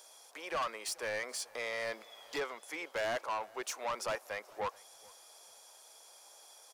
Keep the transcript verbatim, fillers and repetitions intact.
beat on these things and give them feedback on which ones I think work.